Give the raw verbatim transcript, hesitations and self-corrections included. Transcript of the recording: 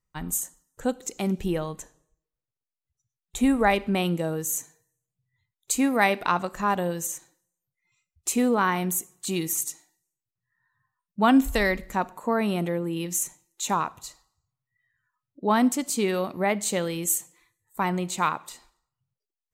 cooked and peeled. Two ripe mangoes. Two ripe avocados. Two limes juiced. One third cup coriander leaves chopped. One to two red chilies finely chopped.